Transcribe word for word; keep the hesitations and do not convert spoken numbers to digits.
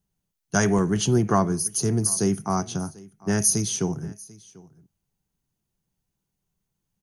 They were originally brothers Tim and Steve Archer, Nancy Shorten.